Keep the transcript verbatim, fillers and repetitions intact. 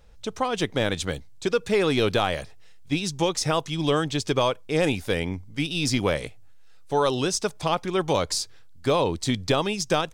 to project management, to the paleo diet. These books help you learn just about anything the easy way. For a list of popular books, go to dummies dot